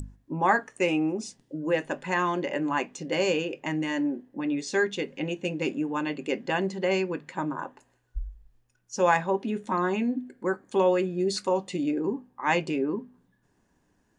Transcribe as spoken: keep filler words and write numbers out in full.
mark things with a pound and like today, and then when you search it, anything that you wanted to get done today would come up. So I hope you find Workflowy useful to you. I do.